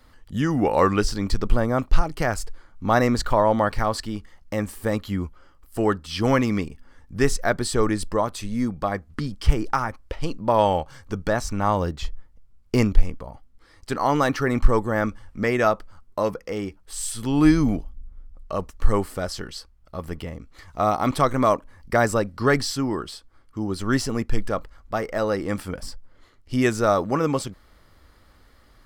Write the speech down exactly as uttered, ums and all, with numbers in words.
You are listening to the Playing On Podcast. My name is Carl Markowski, and thank you for joining me. This episode is brought to you by B K I Paintball, the best knowledge in paintball. It's an online training program made up of a slew of professors of the game. Uh, I'm talking about guys like Greg Sewers, who was recently picked up by L A Infamous. He is uh, one of the most